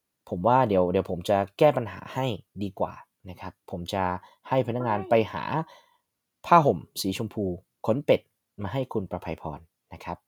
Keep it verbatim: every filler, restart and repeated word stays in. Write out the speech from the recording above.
ผมว่าเดี๋ยวเดี๋ยวผมจะแก้ปัญหาให้ดีกว่านะครับผมจะให้พนักงานไปหาผ้าห่มสีชมพูขนเป็ดมาให้คุณประไภพรนะครับ